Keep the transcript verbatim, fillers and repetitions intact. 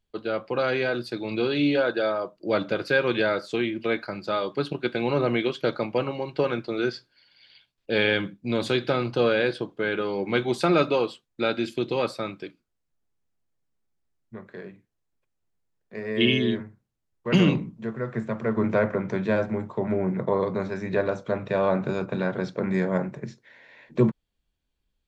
Ya por ahí al segundo día, ya, o al tercero, ya estoy recansado, pues porque tengo unos amigos que acampan un montón, entonces eh, no soy tanto de eso, pero me gustan las dos, las disfruto bastante. Ok. Eh, Y bueno, yo creo que esta pregunta de pronto ya es muy común, o no sé si ya la has planteado antes o te la he respondido antes.